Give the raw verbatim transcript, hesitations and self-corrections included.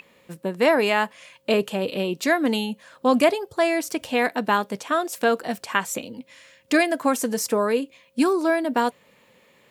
of Bavaria, aka Germany, while getting players to care about the townsfolk of Tassing. During the course of the story, you'll learn about